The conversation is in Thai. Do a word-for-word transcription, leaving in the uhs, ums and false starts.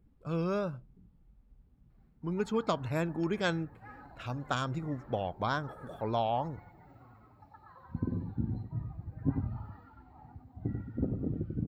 เออมึงก็ช่วยตอบแทนกูด้วยกันทำตามที่กูบอกบ้างกูขอร้อง